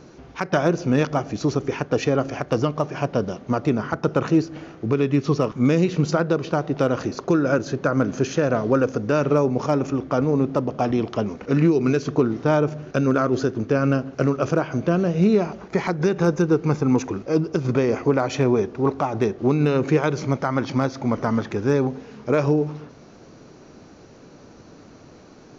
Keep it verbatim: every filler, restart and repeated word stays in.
حتى عرس ما يقع في سوسة، في حتى شارع، في حتى زنقة، في حتى دار، ما عطينا حتى ترخيص. وبلدية سوسة ما هيش مستعدة باش تعطي تراخيص. كل عرس تعمل في الشارع ولا في الدار راهو مخالف للقانون ويطبق عليه القانون. اليوم الناس الكل تعرف انه العروسات نتاعنا، انه الافراح نتاعنا هي في حد ذاتها زادت تمثل مشكل. الذبايح والعشاوات والقعدات، وان في عرس ما تعملش ماسك وما تعملش كذا، راهو